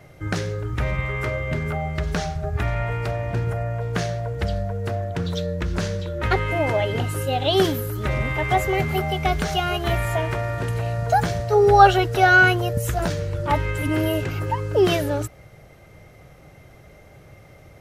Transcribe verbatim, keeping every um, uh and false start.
А поясе резинка, посмотрите, как тянется. Тут тоже тянется от внизу.